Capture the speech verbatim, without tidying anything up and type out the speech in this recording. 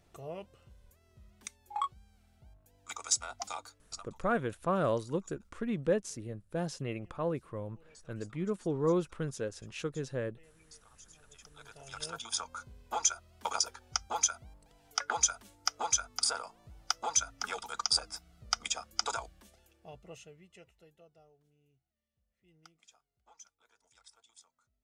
Cop. The private files looked at Pretty Betsy and Fascinating Polychrome and the Beautiful Rose Princess and shook his head. O, proszę, Wicio tutaj dodał mi filmik.